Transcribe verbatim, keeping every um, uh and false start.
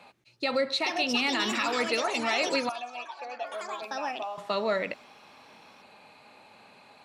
Yeah, we're checking, yeah, we're checking in, in on how, how we're doing, doing right? We want to make sure that we're moving that ball forward.